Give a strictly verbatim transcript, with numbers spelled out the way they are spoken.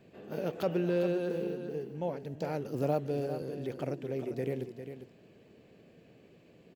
قبل الموعد نتاع الاضراب اللي قررته الهيئة الإدارية